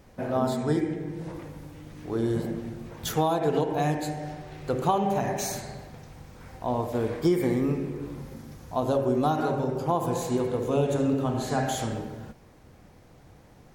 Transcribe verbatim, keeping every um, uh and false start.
Last week, we tried to look at the context of the giving of the remarkable prophecy of the Virgin Conception.